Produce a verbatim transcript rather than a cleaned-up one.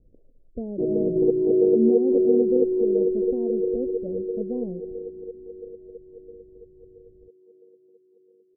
But, um, now the anniversary of her father's birthday arrived.